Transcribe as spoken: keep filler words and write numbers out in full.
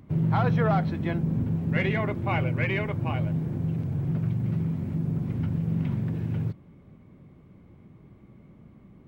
How's your oxygen? Radio to pilot, radio to pilot.